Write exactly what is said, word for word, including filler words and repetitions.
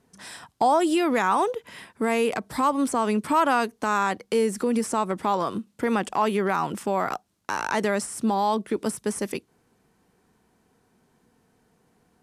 all year round, right, a problem-solving product that is going to solve a problem pretty much all year round for either a small group of specific